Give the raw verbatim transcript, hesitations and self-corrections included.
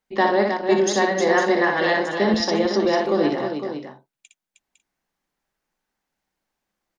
Herritarrek birusaren hedapena galarazten saiatu beharko dira.